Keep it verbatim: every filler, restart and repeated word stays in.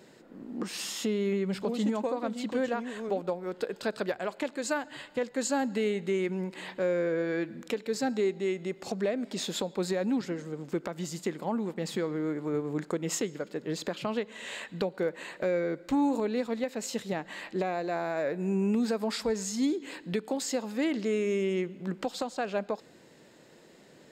Je continue oui, encore un petit continue, peu là. Oui. Bon, donc très très bien. Alors quelques-uns, quelques-uns des, des, euh, quelques-uns des, des, des problèmes qui se sont posés à nous. Je ne veux pas visiter le Grand Louvre, bien sûr, vous, vous, vous le connaissez. Il va peut-être, j'espère, changer. Donc, euh, pour les reliefs assyriens, la, la, nous avons choisi de conserver les, le pourcentage important.